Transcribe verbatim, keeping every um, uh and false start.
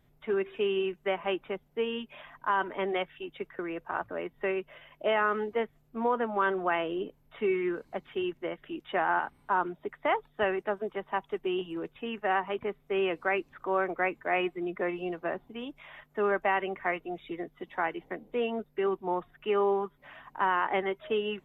to achieve their H S C um, and their future career pathways. So um, there's more than one way to achieve their future um, success. So it doesn't just have to be you achieve a H S C, a great score and great grades, and you go to university. So we're about encouraging students to try different things, build more skills, uh, and achieve